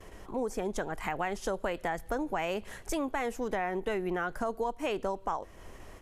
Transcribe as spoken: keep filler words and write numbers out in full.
目前整个台湾社会的氛围，近半数的人对于呢柯郭配都保